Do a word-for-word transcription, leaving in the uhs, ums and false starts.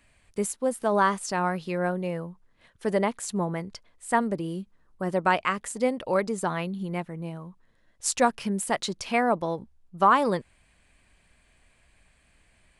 This was the last our hero knew, for the next moment, somebody, whether by accident or design he never knew, struck him such a terrible, violent